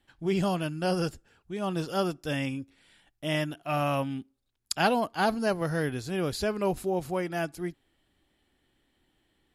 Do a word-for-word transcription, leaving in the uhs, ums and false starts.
we on another, we on this other thing, and um, I don't, I've never heard of this. Anyway, seven oh four, four eight nine three